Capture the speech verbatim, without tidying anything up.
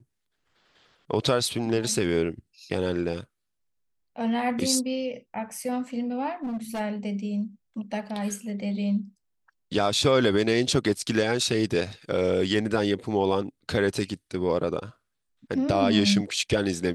O tarz filmleri seviyorum genelde. Önerdiğin İs- bir aksiyon filmi var mı güzel dediğin? Mutlaka izle dediğin. Ya şöyle beni en çok etkileyen şeydi. e, yeniden yapımı olan Karate Kid'ti bu arada. Hani daha Hmm. yaşım küçükken izlemiştim.